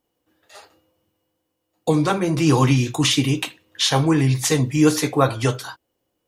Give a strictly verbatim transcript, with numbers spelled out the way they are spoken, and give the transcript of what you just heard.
Hondamendi hori ikusirik, Samuel hil zen bihotzekoak jota.